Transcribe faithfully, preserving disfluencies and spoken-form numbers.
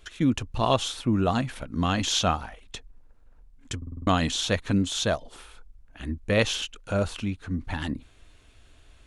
you to pass through life at my side, to be my second self and best earthly companion.